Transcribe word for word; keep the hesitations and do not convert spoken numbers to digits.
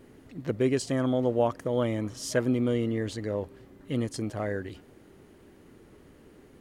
The biggest animal to walk the land seventy million years ago in its entirety.